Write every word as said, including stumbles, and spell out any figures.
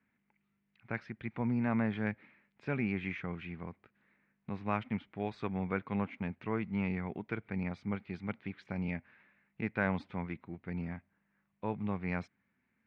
Tak si pripomíname, že celý Ježišov život, no zvláštnym spôsobom veľkonočné trojdnie jeho utrpenia, smrti, zmŕtvych vstania je tajomstvom vykúpenia, obnovia